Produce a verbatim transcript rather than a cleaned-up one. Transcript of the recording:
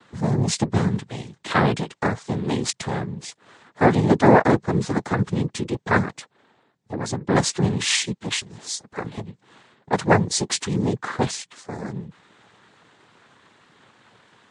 One is the plan to be tidied off in these terms, holding the door open for the company to depart. There was a blustering sheepishness upon him, at once extremely crestfallen.